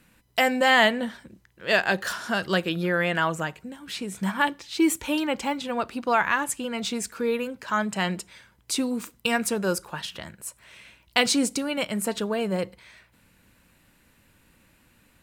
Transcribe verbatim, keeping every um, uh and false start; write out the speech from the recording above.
And then a, like a year in, I was like, no, she's not. She's paying attention to what people are asking, and she's creating content to f- answer those questions. And she's doing it in such a way that